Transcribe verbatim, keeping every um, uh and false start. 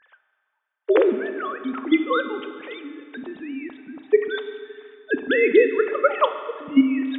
Increased levels of pain, disease, sickness, as they again recover health from disease.